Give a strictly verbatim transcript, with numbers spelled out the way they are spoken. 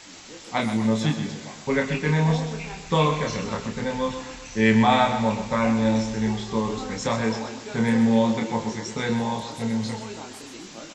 Algunos sitios, porque aquí tenemos todo lo que hacer. Aquí tenemos eh, mar, montañas, tenemos todos los paisajes, tenemos deportes extremos, tenemos